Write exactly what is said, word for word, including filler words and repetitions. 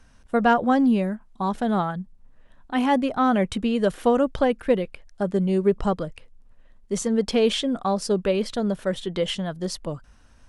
For about one year, off and on, I had the honor to be the photoplay critic of the New Republic. This invitation also based on the first edition of this book.